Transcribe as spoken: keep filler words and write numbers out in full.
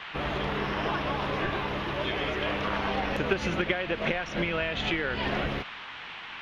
That this is the guy that passed me last year.